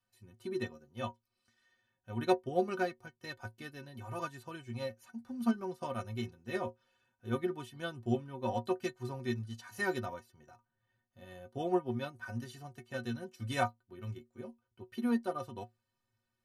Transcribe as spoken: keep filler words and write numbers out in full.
수 있는 팁이 되거든요. 우리가 보험을 가입할 때 받게 되는 여러 가지 서류 중에 상품 설명서라는 게 있는데요. 여기를 보시면 보험료가 어떻게 구성되어 있는지 자세하게 나와 있습니다. 에, 보험을 보면 반드시 선택해야 되는 주계약 뭐 이런 게 있고요. 또 필요에 따라서 넣,